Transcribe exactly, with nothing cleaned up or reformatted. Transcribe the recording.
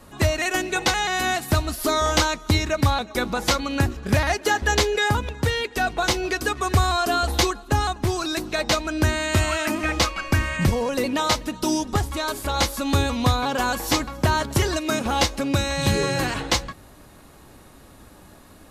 तेरे रंग में समसाना की रमा के बसम ने रह जा दंग हम पी के भंग जब मारा सूटा भूल के गम ने भोलेनाथ तू बस्या सांस में मारा सूटा चिल में हाथ में